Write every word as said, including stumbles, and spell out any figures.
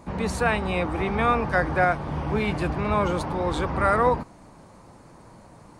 Описание времен, когда выйдет множество лжепророков.